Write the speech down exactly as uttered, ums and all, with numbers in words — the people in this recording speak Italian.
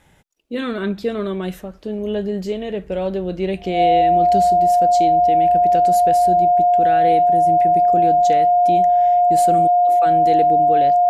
Io non, anch'io non ho mai fatto nulla del genere, però devo dire che è molto soddisfacente. Mi è capitato spesso di pitturare, per esempio, piccoli oggetti. Io sono molto fan delle bombolette.